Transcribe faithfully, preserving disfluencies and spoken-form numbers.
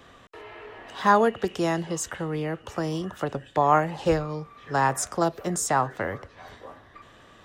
Howard began his career playing for the Bar Hill Lads Club in Salford.